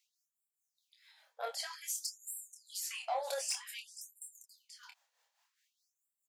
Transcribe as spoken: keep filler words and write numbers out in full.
Until his death, he was the oldest living.